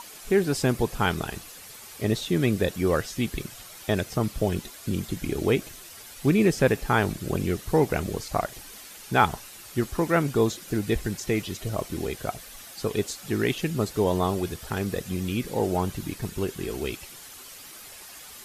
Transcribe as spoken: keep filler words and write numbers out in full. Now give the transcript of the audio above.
Here's a simple timeline, and assuming that you are sleeping and at some point need to be awake, we need to set a time when your program will start. Now, your program goes through different stages to help you wake up, so its duration must go along with the time that you need or want to be completely awake.